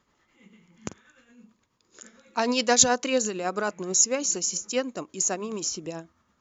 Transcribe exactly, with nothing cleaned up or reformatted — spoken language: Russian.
они даже отрезали обратную связь с ассистентом и самими себя